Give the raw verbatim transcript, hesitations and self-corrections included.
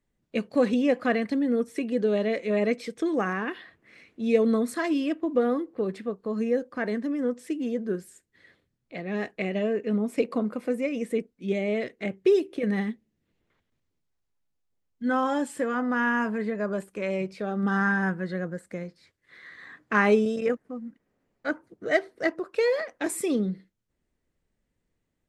Eu corria quarenta minutos seguido, eu era, eu era titular e eu não saía pro banco, tipo, eu corria quarenta minutos seguidos. Era, era, eu não sei como que eu fazia isso, e, e é, é pique, né? Nossa, eu amava jogar basquete, eu amava jogar basquete. Aí eu, é, é porque, assim,